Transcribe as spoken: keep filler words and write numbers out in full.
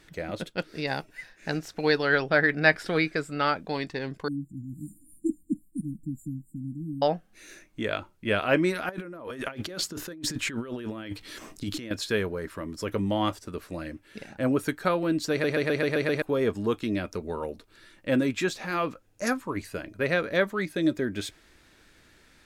cast. Yeah. And spoiler alert, next week is not going to improve. Yeah, yeah. I mean, I don't know. I guess the things that you really like, you can't stay away from. It's like a moth to the flame. Yeah. And with the Coens, they have a way of looking at the world, and they just have everything. They have everything at their disposal.